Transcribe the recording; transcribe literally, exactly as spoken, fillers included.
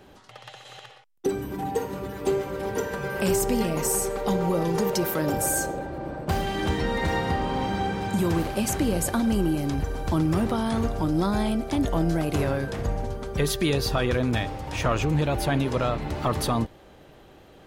S B S, a world of difference. You're with S B S Armenian on mobile, online and on radio. S B S հայերենն է, շարժուն հեռացայինի վրա, Արցան